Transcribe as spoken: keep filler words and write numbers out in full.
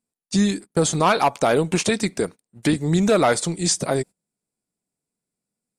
Die Personalabteilung bestätigte, wegen Minderleistung ist eine